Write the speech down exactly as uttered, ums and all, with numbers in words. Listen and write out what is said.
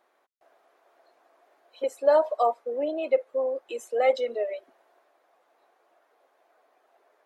His love of Winnie the Pooh is legendary.